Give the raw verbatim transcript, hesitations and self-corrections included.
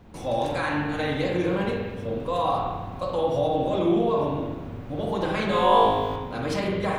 ขอกันอะไรอย่างเงี้ยคือทั้งนั้นที่ผมก็ก็โตพอผมก็รู้ว่าผมผมก็ควรจะให้น้องแต่ไม่ใช่ทุกอย่าง